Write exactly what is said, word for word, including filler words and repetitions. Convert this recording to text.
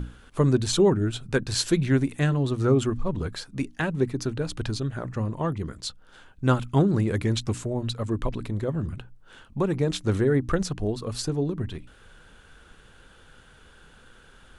From the disorders that disfigure the annals of those republics, the advocates of despotism have drawn arguments, not only against the forms of republican government, but against the very principles of civil liberty.